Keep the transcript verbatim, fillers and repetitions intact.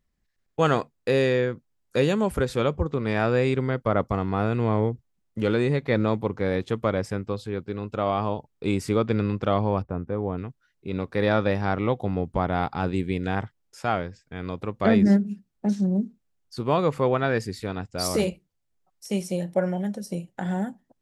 Bueno, eh, ella me ofreció la oportunidad de irme para Panamá de nuevo. Yo le dije que no, porque de hecho para ese entonces yo tenía un trabajo y sigo teniendo un trabajo bastante bueno y no quería dejarlo como para adivinar, ¿sabes? En otro Ujú, país. ujú. Supongo que fue buena decisión hasta ahora. Sí, sí, sí, por el momento sí. Ajá.